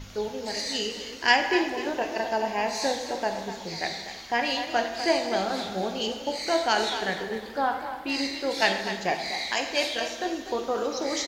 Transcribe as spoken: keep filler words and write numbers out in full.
ధోని మనకి ఐపీఎల్ ముందు రకరకాల హెయిర్ స్టైల్స్తో కనిపిస్తుంటాడు. కానీ ఫస్ట్ టైం ధోని కుక్క కాలుస్తున్నట్టు కుక్క పీలుస్తూ కనిపించాడు. అయితే ప్రస్తుతం ఈ ఫోటోలు సోషల్